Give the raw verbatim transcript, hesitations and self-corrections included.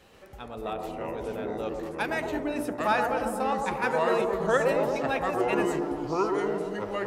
I'm a lot stronger than I look. I'm actually really surprised by the song. I haven't really heard anything like this, and it's